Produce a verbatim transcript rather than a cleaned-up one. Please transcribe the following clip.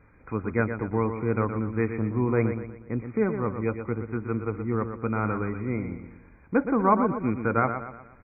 'Twas against the World Trade Organization ruling in favor of U S criticisms of Europe's banana regime. Mister Robinson set up